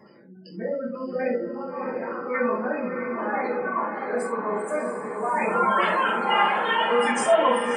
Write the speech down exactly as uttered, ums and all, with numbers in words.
That's what those